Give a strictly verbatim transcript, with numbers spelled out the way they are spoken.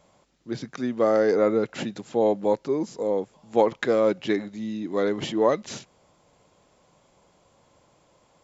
basically buy another three to four bottles of vodka, Jack D, whatever she wants.